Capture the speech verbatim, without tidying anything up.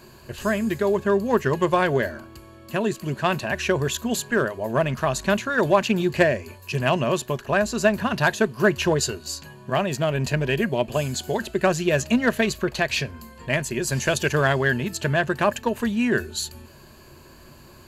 A frame to go with her wardrobe of eyewear. Kelly's blue contacts show her school spirit while running cross-country or watching U K. Janelle knows both glasses and contacts are great choices. Ronnie's not intimidated while playing sports because he has in-your-face protection. Nancy has entrusted her eyewear needs to Maverick Optical for years.